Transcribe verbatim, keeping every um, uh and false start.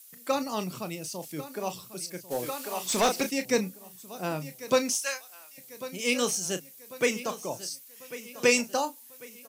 kan aangaan nie, is sal vir jou krag beskikbaar. So wat beteken uh, Pinkster? In Engels is dit Pentecost. Penta